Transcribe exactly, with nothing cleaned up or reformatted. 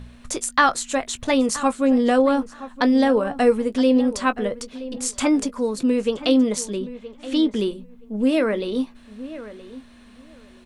its outstretched planes hovering lower and lower over the gleaming tablet, its tentacles moving aimlessly, feebly, wearily.